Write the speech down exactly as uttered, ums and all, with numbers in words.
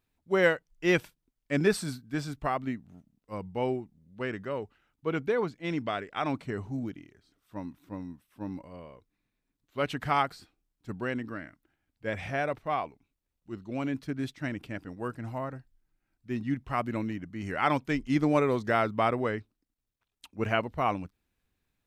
where if and this is this is probably a bold way to go, but if there was anybody, I don't care who it is, from from from uh, Fletcher Cox to Brandon Graham, that had a problem with going into this training camp and working harder, then you probably don't need to be here. I don't think either one of those guys, by the way, would have a problem with it.